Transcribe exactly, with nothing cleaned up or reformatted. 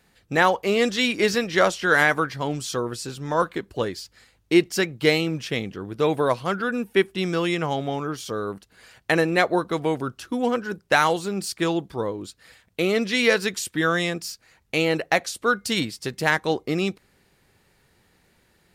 Now, Angie isn't just your average home services marketplace. It's a game changer with over one hundred fifty million homeowners served and a network of over two hundred thousand skilled pros. Angie has experience and expertise to tackle any